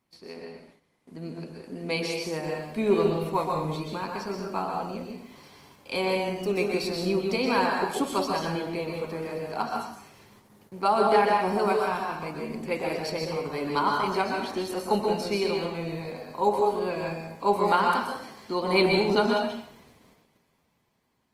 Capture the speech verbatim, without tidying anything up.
de, de meest uh, pure vorm van muziek maken, zo op een bepaalde manier. En toen ik dus een nieuw thema, op zoek was naar een nieuw thema voor tweeduizend acht, wou ik daar wel heel erg graag bij. In tweeduizend zeven hadden we helemaal geen zangers, dus dat compenseren we nu over, uh, overmatig door een heleboel zangers.